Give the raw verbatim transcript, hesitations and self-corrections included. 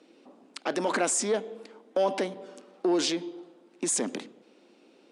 A democracia, ontem, hoje e sempre.